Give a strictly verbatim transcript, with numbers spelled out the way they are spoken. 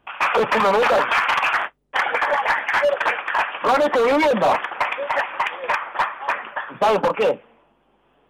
fundamental. No han hecho vivienda. ¿Sabe por qué?